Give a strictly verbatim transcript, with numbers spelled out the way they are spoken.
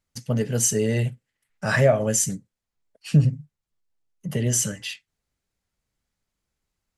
responder para ser a real, assim. Interessante.